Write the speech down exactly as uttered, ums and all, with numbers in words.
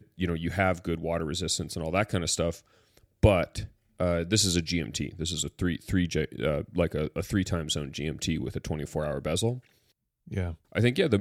you know, you have good water resistance and all that kind of stuff. But uh, this is a G M T. This is a three, three, uh, like a, a three time zone G M T with a twenty-four hour bezel. Yeah. I think, yeah, the,